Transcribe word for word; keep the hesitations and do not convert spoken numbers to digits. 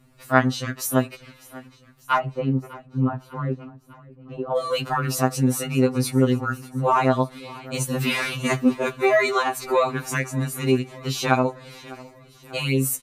friendships. Like, I think much like the only part of Sex and the City that was really worthwhile is the very, the very last quote of Sex and the City, the show, is